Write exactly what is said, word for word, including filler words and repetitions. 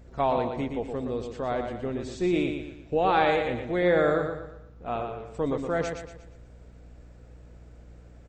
calling people from those tribes. You're going to see why and where, uh, from a fresh